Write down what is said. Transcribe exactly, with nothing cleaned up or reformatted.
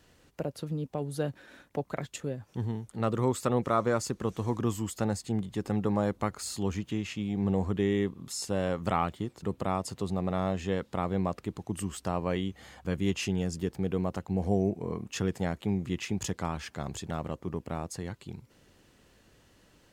pracovní pauze pokračuje. Uhum. Na druhou stranu právě asi pro toho, kdo zůstane s tím dítětem doma, je pak složitější mnohdy se vrátit do práce. To znamená, že právě matky, pokud zůstávají ve většině s dětmi doma, tak mohou čelit nějakým větším překážkám při návratu do práce. Jakým?